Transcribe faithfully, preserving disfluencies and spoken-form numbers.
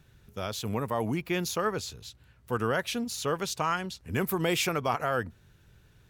with us in one of our weekend services. For directions, service times, and information about our